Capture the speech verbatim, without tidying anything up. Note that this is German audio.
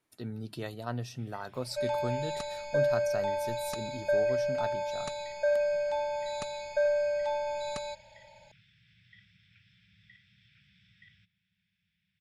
im nigerianischen Lagos gegründet und hat seinen Sitz im ivorischen Abidjan.